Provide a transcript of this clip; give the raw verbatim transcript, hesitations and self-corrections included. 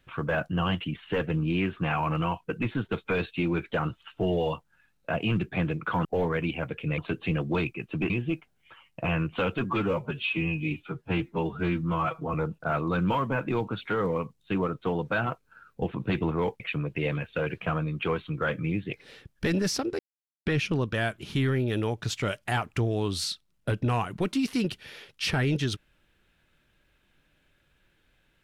for about ninety-seven years now on and off, but this is the first year we've done four uh, independent cons already have a connect. It's in a week. It's a bit music. And so it's a good opportunity for people who might want to uh, learn more about the orchestra or see what it's all about, or for people who are in action with the M S O to come and enjoy some great music. Ben, there's something special about hearing an orchestra outdoors at night. What do you think changes?